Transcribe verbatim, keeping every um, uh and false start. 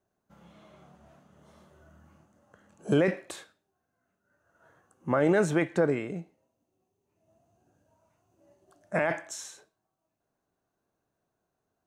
Let minus vector A acts